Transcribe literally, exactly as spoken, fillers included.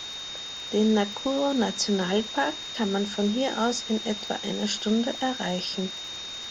Den Nakuru-Nationalpark kann man von hier aus in etwa einer Stunde erreichen.